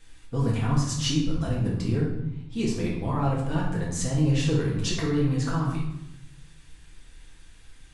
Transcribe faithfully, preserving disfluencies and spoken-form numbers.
Building houses cheap and letting them dear, he has made more out of that than in sanding his sugar and chicorying his coffee.